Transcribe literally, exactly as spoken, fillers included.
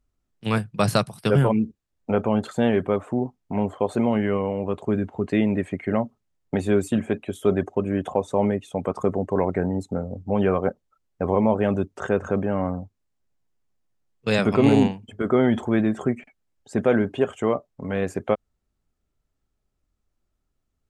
Ouais, bah ça apporte rien. L'apport l'apport nutritionnel n'est pas fou. Bon, forcément, il y a- on va trouver des protéines, des féculents, mais c'est aussi le fait que ce soit des produits transformés qui sont pas très bons pour l'organisme. Bon, il y a, ri- il y a vraiment rien de très très bien, hein. Ouais, y Tu a peux quand même, vraiment. tu peux quand même y trouver des trucs. C'est pas le pire, tu vois, mais c'est pas